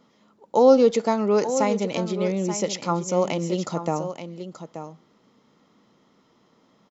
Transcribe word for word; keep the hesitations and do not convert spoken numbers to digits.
Old Yio Chu Kang Road, Science and Engineering Research Council, and Link Hotel.